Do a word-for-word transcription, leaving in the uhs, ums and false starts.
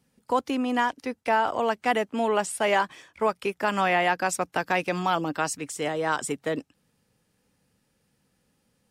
Kotiminä tykkää olla kädet mullassa ja ruokkii kanoja ja kasvattaa kaiken maailman kasviksia ja sitten